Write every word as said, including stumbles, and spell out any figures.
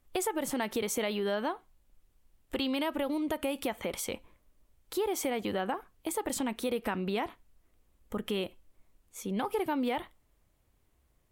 ¿Esa persona quiere ser ayudada? Primera pregunta que hay que hacerse. ¿Quiere ser ayudada? ¿Esa persona quiere cambiar? Porque si no quiere cambiar,